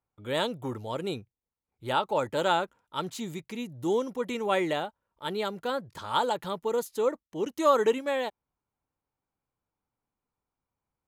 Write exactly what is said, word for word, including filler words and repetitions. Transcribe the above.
सगळ्यांक good morning. ह्या क्वॉर्टराक आमची विक्री दोन पटीन वाडल्या आनी आमकां धा लाखां परस चड परत्यो ऑर्डरी मेळ्ळ्यात.